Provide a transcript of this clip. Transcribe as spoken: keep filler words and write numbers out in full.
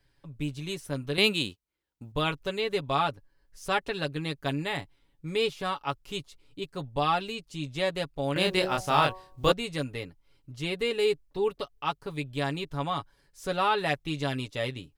बिजली संदरें गी बरतने दे बाद सट्ट लग्गने कन्नै म्हेशां अक्खी च इक बाह्‌रली चीजै दे पौने दे असार बधी जंदे न, जेह्‌दे लेई तुर्त अक्ख विज्ञानी थमां सलाह् लैती जानी चाहिदी।